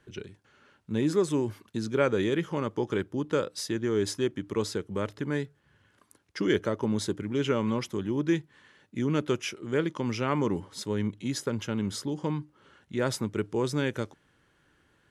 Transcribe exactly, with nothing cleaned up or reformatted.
Na izlazu iz grada Jerihona pokraj puta sjedio je slijepi prosjak Bartimej, čuje kako mu se približava mnoštvo ljudi i unatoč velikom žamoru svojim istančanim sluhom jasno prepoznaje kako